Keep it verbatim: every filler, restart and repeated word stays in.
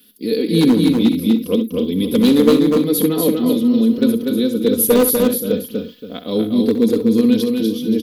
E no limite, pronto, para o limite também no nível internacional, mas uma empresa portuguesa ter acesso a alguma coisa que usou nestes